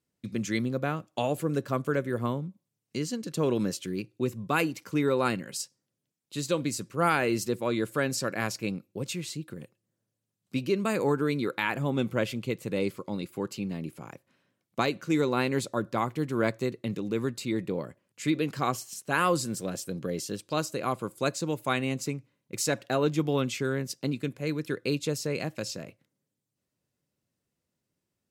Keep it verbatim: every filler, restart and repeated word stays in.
you've been dreaming about, all from the comfort of your home, isn't a total mystery with Byte clear aligners. Just don't be surprised if all your friends start asking, what's your secret? Begin by ordering your at-home impression kit today for only fourteen ninety-five dollars. Byte clear aligners are doctor-directed and delivered to your door. Treatment costs thousands less than braces, plus they offer flexible financing, accept eligible insurance, and you can pay with your H S A F S A.